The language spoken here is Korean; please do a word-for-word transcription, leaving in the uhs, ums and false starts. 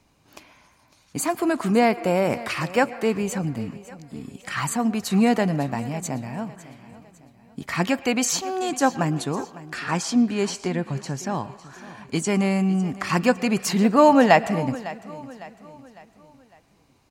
상품을 구매할 때 가격 대비 성능, 이 가성비 중요하다는 말 많이 하잖아요. 이 가격 대비 심리적 만족, 가심비의 시대를 거쳐서 이제는 가격 대비 즐거움을 나타내는